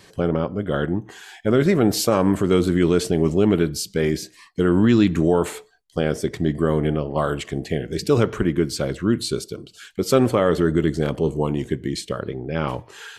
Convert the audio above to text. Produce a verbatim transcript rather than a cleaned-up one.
plant them out in the garden. And there's even some, for those of you listening with limited space, that are really dwarf plants that can be grown in a large container. They still have pretty good sized root systems, but sunflowers are a good example of one you could be starting now.